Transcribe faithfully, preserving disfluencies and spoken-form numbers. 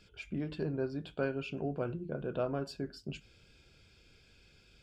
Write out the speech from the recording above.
spielte in der südbayerischen Oberliga, der damals höchsten Spielklasse.